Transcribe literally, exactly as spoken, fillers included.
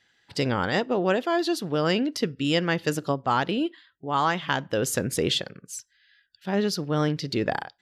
acting on it, but what if I was just willing to be in my physical body while I had those sensations? If I was just willing to do that.